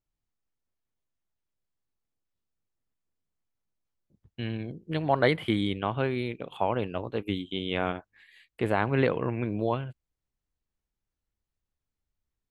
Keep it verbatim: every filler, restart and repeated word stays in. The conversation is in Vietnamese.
Ừ, nhưng món đấy thì nó hơi khó để nấu tại vì à, cái giá nguyên liệu mình mua ấy,